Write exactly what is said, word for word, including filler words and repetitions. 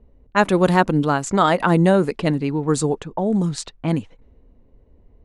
After what happened last night, I know that Kennedy will resort to almost anything.